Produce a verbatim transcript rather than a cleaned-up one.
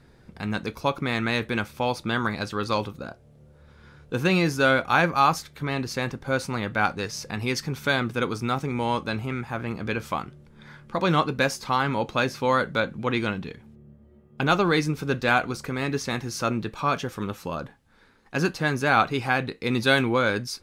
and that the Clockman may have been a false memory as a result of that. The thing is though, I've asked Commander Santa personally about this, and he has confirmed that it was nothing more than him having a bit of fun. Probably not the best time or place for it, but what are you going to do? Another reason for the doubt was Commander Santa's sudden departure from the Flood. As it turns out, he had, in his own words,